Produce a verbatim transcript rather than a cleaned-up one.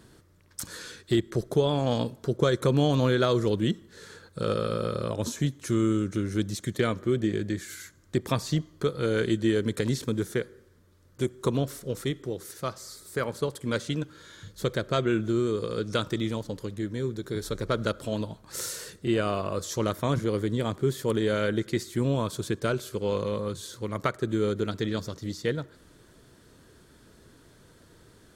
Et pourquoi, pourquoi et comment on en est là aujourd'hui. Euh, ensuite, je, je vais discuter un peu des, des, des principes euh, et des mécanismes de, faire, de comment on fait pour faire en sorte qu'une machine soit capable de, d'intelligence, entre guillemets, ou de, soit capable d'apprendre. Et euh, sur la fin, je vais revenir un peu sur les, les questions sociétales, sur, euh, sur l'impact de, de l'intelligence artificielle.